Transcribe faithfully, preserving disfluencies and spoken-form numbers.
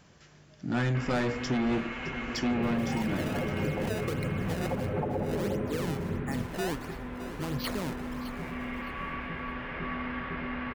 nine five three eight three one two nine. And fourth, one stone.